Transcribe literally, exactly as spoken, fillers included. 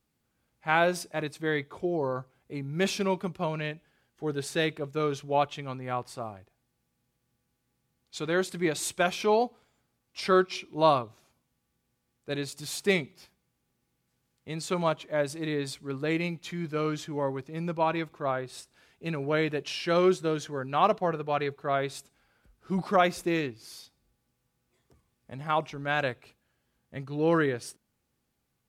has at its very core a missional component for the sake of those watching on the outside. So there's to be a special church love that is distinct insomuch as it is relating to those who are within the body of Christ in a way that shows those who are not a part of the body of Christ who Christ is and how dramatic and glorious